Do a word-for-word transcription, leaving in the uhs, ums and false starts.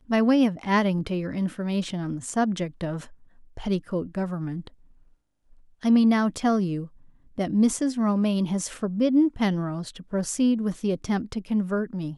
By way of adding to your information on the subject of petticoat government, I may now tell you that Missus Romaine has forbidden Penrose to proceed with the attempt to convert me.